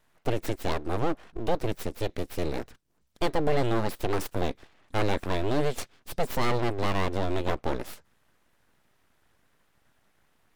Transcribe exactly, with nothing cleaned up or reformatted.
тридцати одного до тридцати пяти лет. Это были новости Москвы. Олег Войнович, специально для радио «Мегаполис».